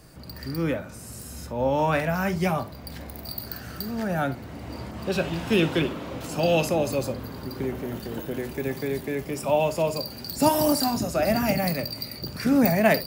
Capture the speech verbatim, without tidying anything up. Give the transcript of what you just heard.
グーや。そう、偉いやん。グーやん。よいしょ、ゆっくりゆっくり。そうそうそうそう。ゆっくりゆっくりゆっくりゆっくりゆっくりゆっくりゆっくり。そうそうそう。そうそうそうそう。偉い偉いね。グーや、偉い。